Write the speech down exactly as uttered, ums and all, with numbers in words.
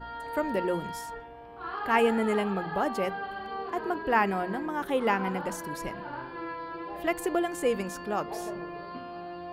from the loans. Kaya na nilang mag-budget at magplano ng mga kailangan na gastusin. Flexible ang savings clubs.